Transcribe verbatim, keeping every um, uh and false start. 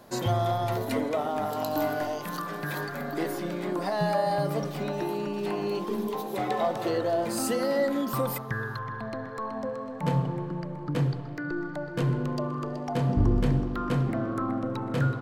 It's not a lie. If you have a key, I'll get us in for f-